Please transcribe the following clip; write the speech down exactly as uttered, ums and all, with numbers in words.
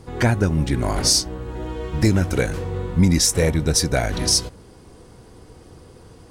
cada um de nós. Denatran, Ministério das Cidades.